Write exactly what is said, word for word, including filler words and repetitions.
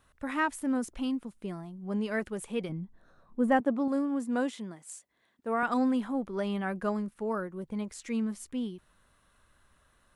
Perhaps the most painful feeling, when the Earth was hidden, was that the balloon was motionless, though our only hope lay in our going forward with an extreme of speed.